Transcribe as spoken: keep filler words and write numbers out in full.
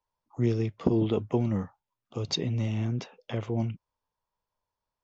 Really pulled a boner, but in the end everyone